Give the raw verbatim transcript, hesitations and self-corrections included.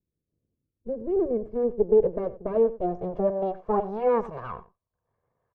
There's been an intense debate about biofuels in Germany for years now.